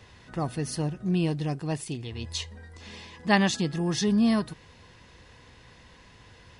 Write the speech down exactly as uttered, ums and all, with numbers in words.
profesor Miodrag Vasiljević. Današnje druženje od